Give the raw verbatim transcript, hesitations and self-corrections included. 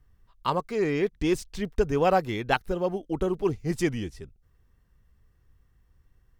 আমাকে টেস্ট স্ট্রিপটা দেওয়ার আগে ডাক্তারবাবু ওটার ওপর হেঁচে দিয়েছেন।